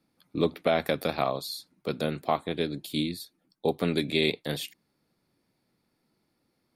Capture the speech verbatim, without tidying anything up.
looked back at the house, but then pocketed the keys, opened the gate and